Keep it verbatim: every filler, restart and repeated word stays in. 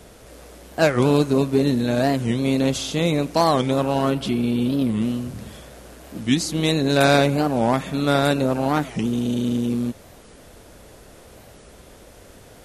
أعوذ بالله من الشيطان الرجيم. بسم الله الرحمن الرحيم.